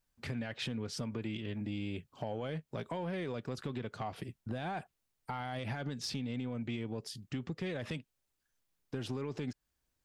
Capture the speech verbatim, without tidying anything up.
connection with somebody in the hallway, like, oh, hey, like, let's go get a coffee. That I haven't seen anyone be able to duplicate. I think there's little things